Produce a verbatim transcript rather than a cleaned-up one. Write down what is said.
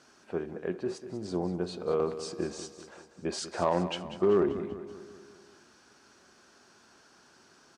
Für den ältesten Sohn des Earls ist Viscount Bury.